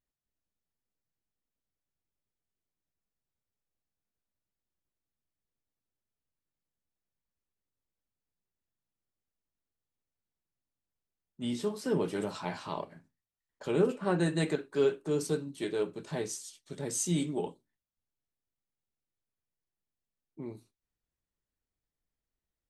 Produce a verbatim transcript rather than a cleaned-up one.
李宗盛我觉得还好哎，可能他的那个歌歌声觉得不太不太吸引我。嗯，